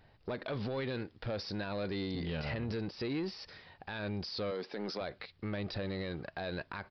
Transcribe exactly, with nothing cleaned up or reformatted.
like avoidant personality yeah. tendencies, and so things like maintaining an, an